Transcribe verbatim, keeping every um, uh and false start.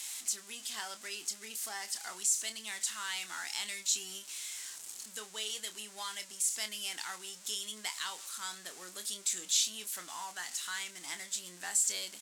to recalibrate, to reflect. Are we spending our time, our energy, the way that we want to be spending it? Are we gaining the outcome that we're looking to achieve from all that time and energy invested?